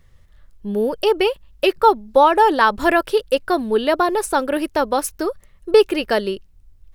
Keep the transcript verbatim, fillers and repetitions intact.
ମୁଁ ଏବେ ଏକ ବଡ଼ ଲାଭ ରଖି ଏକ ମୂଲ୍ୟବାନ ସଂଗୃହୀତ ବସ୍ତୁ ବିକ୍ରି କଲି।